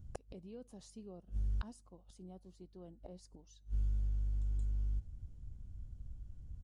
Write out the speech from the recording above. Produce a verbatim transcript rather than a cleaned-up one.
heriotza zigor asko sinatu zituen eskuz.